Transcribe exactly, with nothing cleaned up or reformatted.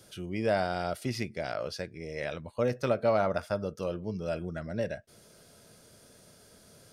su vida física. O sea que a lo mejor esto lo acaba abrazando todo el mundo de alguna manera.